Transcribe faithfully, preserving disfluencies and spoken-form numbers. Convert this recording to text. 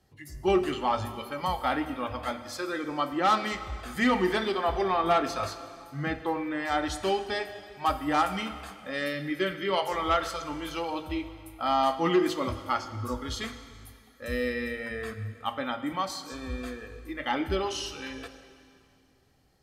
Γκολ ποιος βάζει το θέμα. Ο Καρίκη τώρα θα βγάλει τη σέντρα για τον Μαντιάνη. δύο μηδέν για τον Απόλλωνα Λάρισσας. Με τον ε, Αριστότε Μαντιάνη ε, μηδέν δύο Απόλλωνα Λάρισσας. Νομίζω ότι α, πολύ δύσκολα θα χάσει την πρόκριση ε, απέναντί μας. Ε, είναι καλύτερος. Ε,